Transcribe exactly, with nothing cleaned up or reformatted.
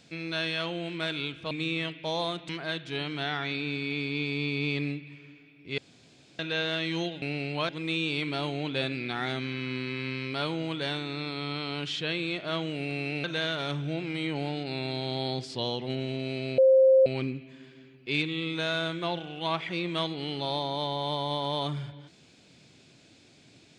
إن يوم الفصل ميقات أجمعين لا يغني مولا عن مولا شيئا ولا هم ينصرون إلا من رحم الله